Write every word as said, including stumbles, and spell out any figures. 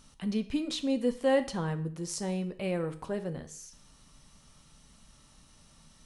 And he pinched me the third time with the same air of cleverness.